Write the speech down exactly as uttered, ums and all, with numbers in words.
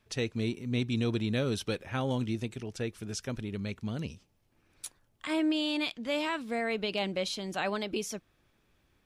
take, may, maybe nobody knows, but how long do you think it'll take for this company to make money? I mean, they have very big ambitions. I wouldn't be surprised